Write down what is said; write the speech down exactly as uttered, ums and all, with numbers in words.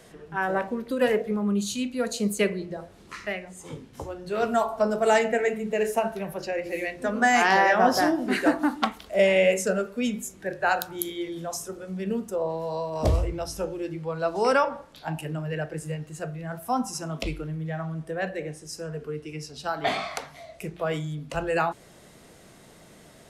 alla cultura del primo municipio, Cinzia Guida. Prego. Sì, buongiorno. Quando parlavo di interventi interessanti non faceva riferimento a me, chiariamo subito. Eh, sono qui per darvi il nostro benvenuto, il nostro augurio di buon lavoro, anche a nome della Presidente Sabrina Alfonsi. Sono qui con Emiliano Monteverde, che è assessore alle politiche sociali, che poi parlerà.